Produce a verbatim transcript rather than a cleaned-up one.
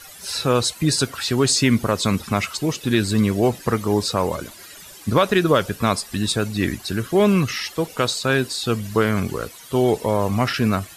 список, всего семь процентов наших слушателей за него проголосовали. два три два пятнадцать пятьдесят девять телефон. Что касается бэ эм вэ, то э, машина